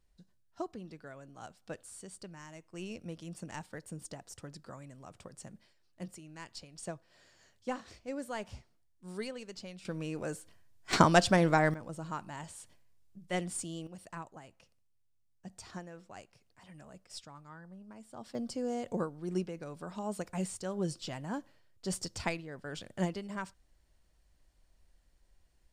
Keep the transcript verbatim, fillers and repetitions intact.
hoping to grow in love, but systematically making some efforts and steps towards growing in love towards him and seeing that change. So yeah, it was like really the change for me was how much my environment was a hot mess, then seeing without like a ton of like, I don't know, like strong arming myself into it or really big overhauls. Like I still was Jenna, just a tidier version. And I didn't have